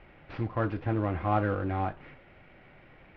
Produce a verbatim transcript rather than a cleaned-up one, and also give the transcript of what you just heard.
some cards that tend to run hotter or not.